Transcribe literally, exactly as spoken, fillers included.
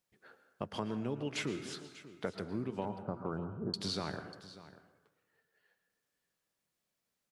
upon the noble truth that the root of all suffering is desire.